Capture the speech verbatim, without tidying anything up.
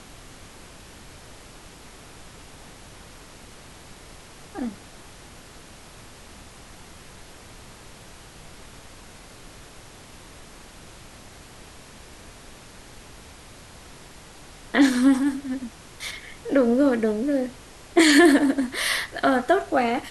Ừ. Đúng rồi, đúng rồi. Ờ, tốt quá.